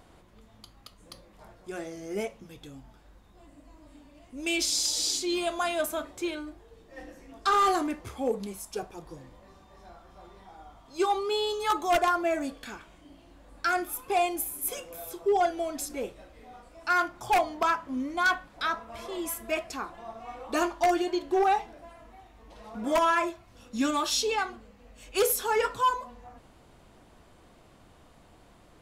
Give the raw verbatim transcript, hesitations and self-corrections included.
You let me down. Me shame my yourself till all of my proudness drop a gun. You mean you go to America and spend six whole months there and come back not a piece better than all you did go eh? Boy, you no shame. It's how you come.